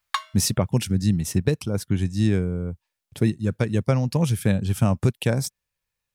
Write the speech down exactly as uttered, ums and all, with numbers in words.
Mais si par contre je me dis mais c'est bête là ce que j'ai dit, euh... tu vois, il y a pas il y a pas longtemps j'ai fait j'ai fait un podcast